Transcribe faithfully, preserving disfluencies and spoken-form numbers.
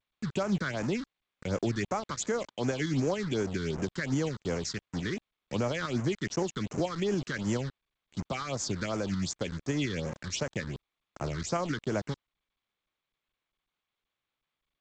tonnes par année euh, au départ parce qu'on aurait eu moins de, de, de camions qui auraient circulé. On aurait enlevé quelque chose comme trois mille camions qui passent dans la municipalité euh, chaque année. Alors, il semble que la